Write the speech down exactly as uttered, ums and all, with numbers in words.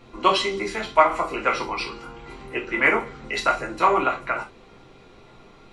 dos índices para facilitar su consulta. El primero está centrado en las características